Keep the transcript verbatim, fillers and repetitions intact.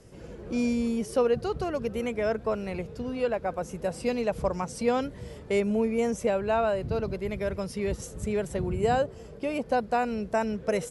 Y sobre todo todo lo que tiene que ver con el estudio, la capacitación y la formación. Eh, muy bien se hablaba de todo lo que tiene que ver con ciber, ciberseguridad, que hoy está tan, tan presente.